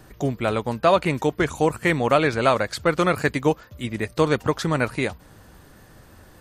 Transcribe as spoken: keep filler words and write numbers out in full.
cumpla. Lo contaba aquí en COPE Jorge Morales de Labra, experto energético y director de Próxima Energía.